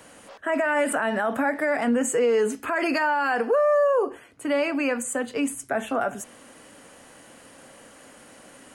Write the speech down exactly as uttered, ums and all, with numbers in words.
Hi guys, I'm Elle Parker and this is Party God. Woo! Today we have such a special episode.